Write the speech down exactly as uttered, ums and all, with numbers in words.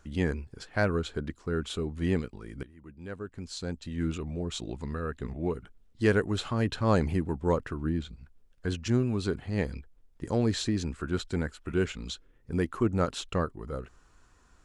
begin, as Hatteras had declared so vehemently that he would never consent to use a morsel of American wood. Yet it was high time he were brought to reason. As June was at hand, the only season for distant expeditions, and they could not start without it.